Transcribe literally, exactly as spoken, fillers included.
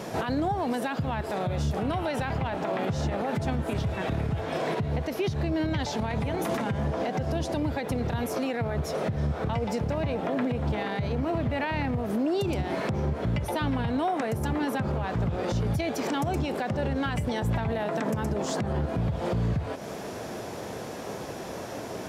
А новым и захватывающим. Новое и захватывающее. Вот в чем фишка. Это фишка именно нашего агентства. Это то, что мы хотим транслировать аудитории, публике. И мы выбираем в мире самое новое и самое захватывающее. Те технологии, которые нас не оставляют равнодушными.